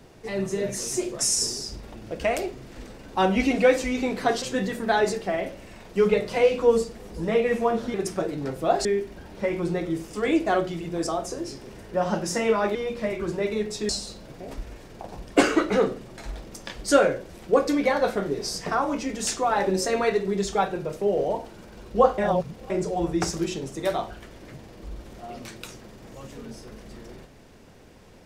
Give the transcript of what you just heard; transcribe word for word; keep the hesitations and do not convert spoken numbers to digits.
and z six. Okay? Um, you can go through, you can crunch the different values of k. You'll get k equals negative one here, let's put in reverse. K equals negative three, that'll give you those answers. They'll have the same argument, k equals negative two. Okay. So, what do we gather from this? How would you describe, in the same way that we described them before, what now binds all of these solutions together?